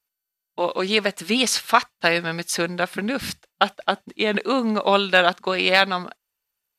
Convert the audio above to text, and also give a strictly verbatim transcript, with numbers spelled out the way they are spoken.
Och, och givetvis fattar jag med mitt sunda förnuft att, att i en ung ålder att gå igenom